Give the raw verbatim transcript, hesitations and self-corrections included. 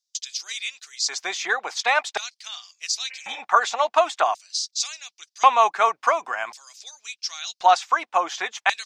Rate increases this year with Stamps dot com. It's like your own personal post office. Sign up with promo code PROGRAM for a four-week trial plus free postage and a